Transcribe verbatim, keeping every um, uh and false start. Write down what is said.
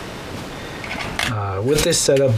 Uh, with this setup,